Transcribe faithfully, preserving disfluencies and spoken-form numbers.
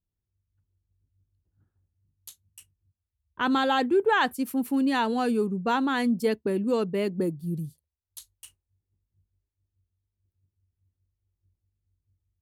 Àmàlà dúdú àti funfun ni àwọn Yorùbá máa ń jẹ pẹ̀lú ọbẹ̀ gbẹ̀gìrì.